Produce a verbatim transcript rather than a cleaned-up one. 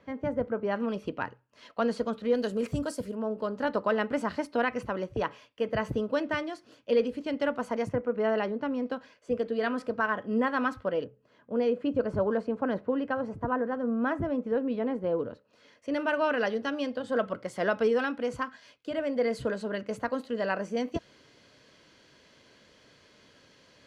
licencias de propiedad municipal. Cuando se construyó en dos mil cinco se firmó un contrato con la empresa gestora que establecía que tras cincuenta años el edificio entero pasaría a ser propiedad del ayuntamiento sin que tuviéramos que pagar nada más por él. Un edificio que, según los informes publicados, está valorado en más de veintidós millones de euros. Sin embargo, ahora el ayuntamiento, solo porque se lo ha pedido la empresa, quiere vender el suelo sobre el que está construida la residencia